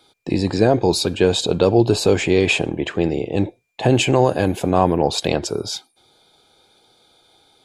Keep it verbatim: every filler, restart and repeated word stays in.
These examples suggest a double dissociation between the intentional and phenomenal stances.